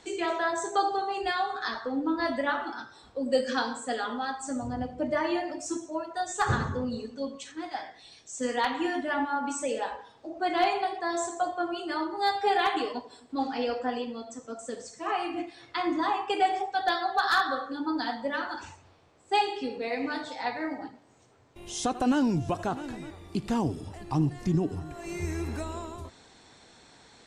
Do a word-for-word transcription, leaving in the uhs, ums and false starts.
Tiyata sa pagpaminaw ang atong mga drama ug daghang salamat sa mga nagpadayon ug suporta sa atong YouTube channel sa Radyo Drama Bisaya ug padayon lang ta sa pagpaminaw mga karadyo. Mong ayaw kalimot sa pag-subscribe and like kadaghan pa tang maabot nga mga drama. Thank you very much everyone. Sa tanang bakak, ikaw ang tinuod.